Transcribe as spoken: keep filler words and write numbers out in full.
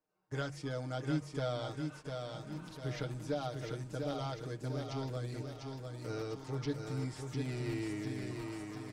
Grazie a una ditta, ditta specializzata, la ditta Balacco, e due giovani, giovani eh, progettisti